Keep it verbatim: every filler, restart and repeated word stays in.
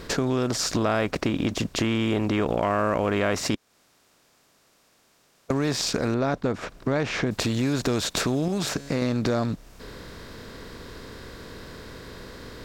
tools like the E G G and the O R or the I C. There is a lot of pressure to use those tools, and um,